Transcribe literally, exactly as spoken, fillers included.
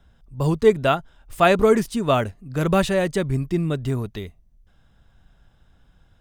बहुतेकदा फायब्रॉईड्सची वाढ गर्भाशयाच्या भिंतींमध्ये होते.